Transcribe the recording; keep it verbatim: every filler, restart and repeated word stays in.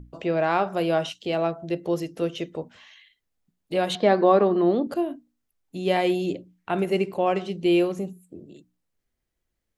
piorava, e eu acho que ela depositou, tipo, eu acho que é agora ou nunca, e aí a misericórdia de Deus